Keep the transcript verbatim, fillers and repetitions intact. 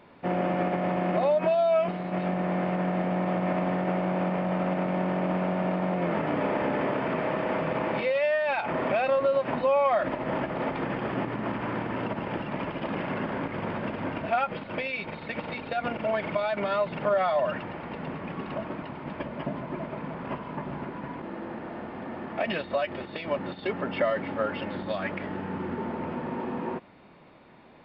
Top speed, sixty-seven point five miles per hour. I just like to see what the supercharged version is like.